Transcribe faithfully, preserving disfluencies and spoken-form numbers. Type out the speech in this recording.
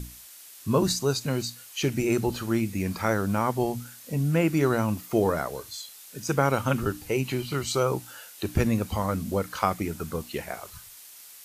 Most listeners should be able to read the entire novel in maybe around four hours. It's about one hundred pages or so, depending upon what copy of the book you have.